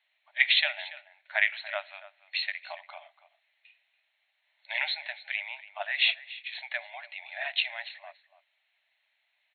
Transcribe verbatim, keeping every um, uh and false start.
excelent, care ilustrează biserica locală. Noi nu suntem primii aleși, ci suntem ultimii, aia cei mai slabi.